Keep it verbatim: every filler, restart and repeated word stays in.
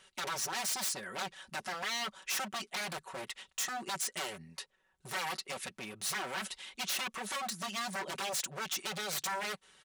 It is necessary that the law should be adequate to its end, that, if it be observed, it shall prevent the evil against which it is directed.